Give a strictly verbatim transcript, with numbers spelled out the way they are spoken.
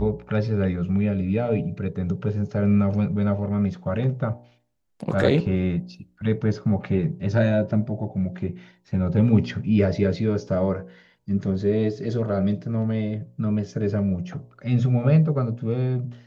gracias a Dios, muy aliviado y pretendo pues estar en una buen- buena forma a mis cuarenta Ok, para que siempre pues como que esa edad tampoco como que se note mucho y así ha sido hasta ahora. Entonces eso realmente no me, no me estresa mucho. En su momento, cuando tuve